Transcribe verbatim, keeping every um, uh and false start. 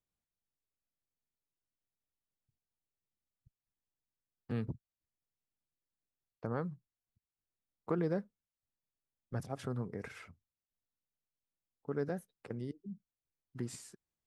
امم. تمام. كل ده ما تسحبش منهم اير. كل ده كان يجي بيس.